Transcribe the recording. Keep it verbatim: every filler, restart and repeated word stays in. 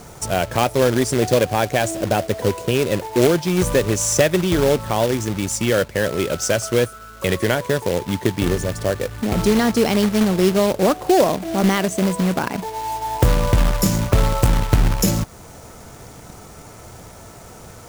Uh, Cawthorn recently told a podcast about the cocaine and orgies that his seventy-year-old colleagues in D C are apparently obsessed with. And if you're not careful, you could be his next target. Yeah, do not do anything illegal or cool while Madison is nearby.